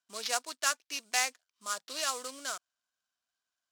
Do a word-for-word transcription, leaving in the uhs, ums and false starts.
म्हज्या पुताक ती बॅग मातूय आवडूंक ना.